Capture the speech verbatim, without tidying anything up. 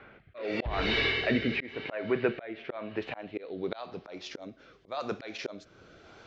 one, and you can choose to play with the bass drum, this hand here, or without the bass drum. Without the bass drums,